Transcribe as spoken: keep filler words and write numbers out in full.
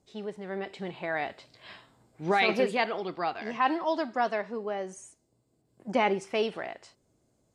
he was never meant to inherit. Right, so, his, so he had an older brother. He had an older brother who was Daddy's favorite.